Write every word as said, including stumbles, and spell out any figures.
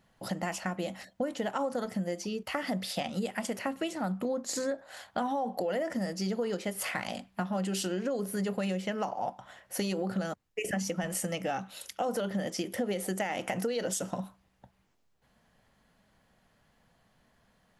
很大差别。我也觉得澳洲的肯德基它很便宜，而且它非常的多汁，然后国内的肯德基就会有些柴，然后就是肉质就会有些老，所以我可能非常喜欢吃那个澳洲的肯德基，特别是在赶作业的时候。